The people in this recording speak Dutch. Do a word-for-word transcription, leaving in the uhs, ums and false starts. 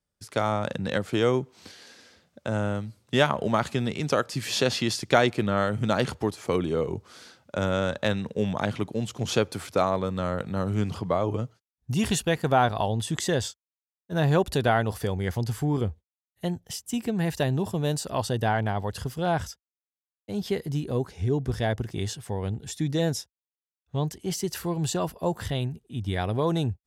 K en de R V O. Uh, ja, om eigenlijk in een interactieve sessie eens te kijken naar hun eigen portfolio. Uh, en om eigenlijk ons concept te vertalen naar, naar hun gebouwen. Die gesprekken waren al een succes. En hij hoopt er daar nog veel meer van te voeren. En stiekem heeft hij nog een wens als hij daarnaar wordt gevraagd. Eentje die ook heel begrijpelijk is voor een student. Want is dit voor hemzelf ook geen ideale woning?